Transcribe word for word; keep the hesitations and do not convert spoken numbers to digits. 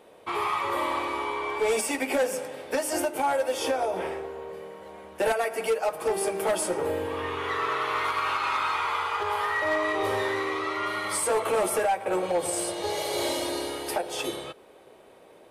Well, you see, because this is the part of the show that I like to get up close and personal. So close that I could almost touch you.